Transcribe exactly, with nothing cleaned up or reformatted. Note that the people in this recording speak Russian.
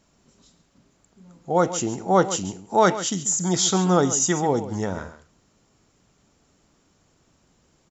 очень очень очень смешной сегодня